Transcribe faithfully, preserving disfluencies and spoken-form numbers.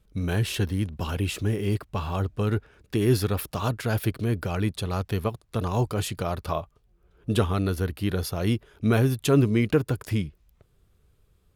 میں شدید بارش میں ایک پہاڑ پر تیز رفتار ٹریفک میں گاڑی چلاتے وقت تناؤ کا شکار تھا، جہاں نظر کی رسائی محض چند میٹر تک تھی۔